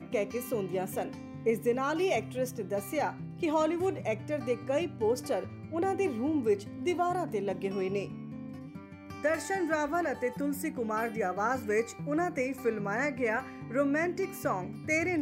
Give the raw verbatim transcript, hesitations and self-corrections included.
ਕਹਿ ਕੇ ਸੌਂਦੀਆਂ ਸਨ। ਇਸ ਦੇ ਨਾਲ ਹੀ ਐਕਟਰੈਸ ਨੇ ਦੱਸਿਆ ਕਿ ਹਾਲੀਵੁੱਡ ਐਕਟਰ ਦੇ ਕਈ ਪੋਸਟਰ ਉਹਨਾਂ ਦੇ ਰੂਮ ਵਿੱਚ ਦੀਵਾਰਾਂ ਤੇ ਲੱਗੇ ਹੋਏ ਨੇ। ਦਰਸ਼ਨ ਰਾਵਲ ਅਤੇ ਤੁਲਸੀ ਕੁਮਾਰ ਦੀ ਆਵਾਜ਼ ਵਿੱਚ ਉਹਨਾਂ ਤੇ ਫਿਲਮਾਇਆ ਗਿਆ ਰੋਮਾਂਟਿਕ ਸੌਂਗ ਤੇਰੇ